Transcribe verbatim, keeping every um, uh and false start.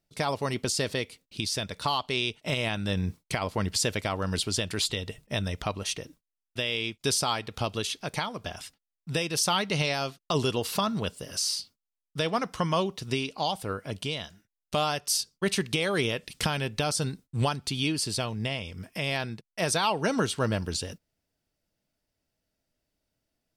California Pacific. He sent a copy, and then California Pacific Alrimers was interested, and they published it. They decide to publish Akalabeth. They decide to have a little fun with this. They want to promote the author again, but Richard Garriott kind of doesn't want to use his own name, and as Al Rimers remembers it,